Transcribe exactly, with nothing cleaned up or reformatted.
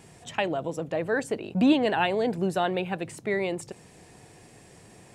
high levels of diversity. Being an island, Luzon may have experienced